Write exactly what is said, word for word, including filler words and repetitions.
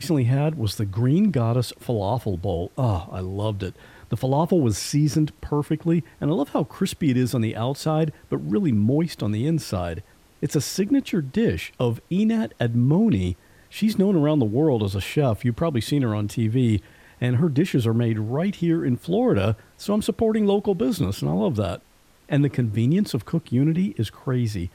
recently had was the Green Goddess Falafel Bowl. Oh, I loved it. The falafel was seasoned perfectly, and I love how crispy it is on the outside, but really moist on the inside. It's a signature dish of Einat Admony. She's known around the world as a chef. You've probably seen her on T V, and her dishes are made right here in Florida, so I'm supporting local business, and I love that. And the convenience of Cook Unity is crazy.